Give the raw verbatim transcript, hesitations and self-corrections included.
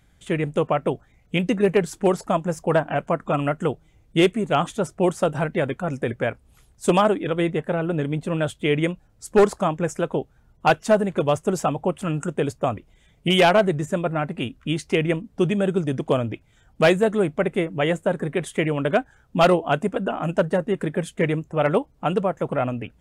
స్టేడియంతో పాటు integrated sports complex కూడా ఏర్పాటు కానున్నట్లు ఏపీ రాష్ట్ర స్పోర్ట్స్ అథారిటీ అధికారులు తెలిపారు. సుమారు ఇరవై ఐదు ఎకరాల్లో నిర్మించనున్న స్టేడియం, స్పోర్ట్స్ కాంప్లెక్స్లకు అత్యాధునిక వసతులు సమకూర్చనున్నట్లు తెలుస్తోంది. ఈ ఏడాది డిసెంబర్ నాటికి ఈ స్టేడియం తుది మెరుగులు దిద్దుకోనుంది. వైజాగ్లో ఇప్పటికే వైఎస్ఆర్ క్రికెట్ స్టేడియం ఉండగా మరో అతిపెద్ద అంతర్జాతీయ క్రికెట్ స్టేడియం త్వరలో అందుబాటులోకి రానుంది.